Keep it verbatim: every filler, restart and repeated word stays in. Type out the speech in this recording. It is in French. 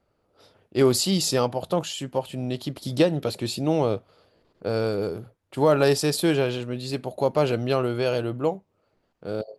Et aussi, c'est important que je supporte une équipe qui gagne parce que sinon, euh, euh, tu vois, la S S E, j'a- je me disais pourquoi pas, j'aime bien le vert et le blanc. Euh,